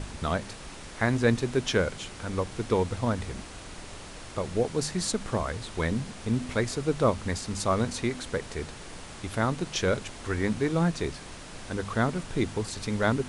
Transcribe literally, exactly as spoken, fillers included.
night, Hans entered the church and locked the door behind him. But what was his surprise when, in place of the darkness and silence he expected, he found the church brilliantly lighted, and a crowd of people sitting round a